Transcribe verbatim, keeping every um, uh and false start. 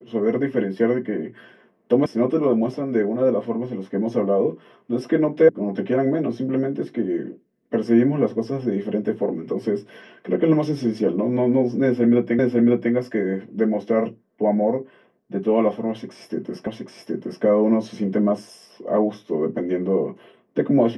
saber diferenciar de que tomas, si no te lo demuestran de una de las formas en las que hemos hablado, no es que no te, no te quieran menos, simplemente es que percibimos las cosas de diferente forma. Entonces, creo que es lo más esencial, ¿no? No, no necesariamente, tengas, necesariamente tengas que demostrar tu amor de todas las formas existentes, casi existentes. Cada uno se siente más a gusto dependiendo de cómo es